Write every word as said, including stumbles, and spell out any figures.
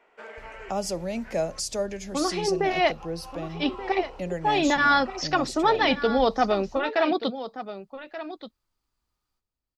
Azarenka started her season at the Brisbane International. しかもすまないともう多分これからもっともう多分これからもっと